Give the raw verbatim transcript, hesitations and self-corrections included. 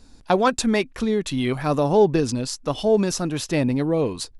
I want to make clear to you how the whole business, the whole misunderstanding arose.